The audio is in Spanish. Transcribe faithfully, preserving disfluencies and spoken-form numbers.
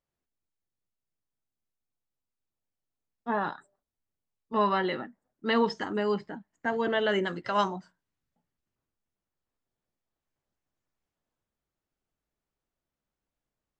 Ah, oh, vale, vale. Me gusta, me gusta. Está buena la dinámica, vamos.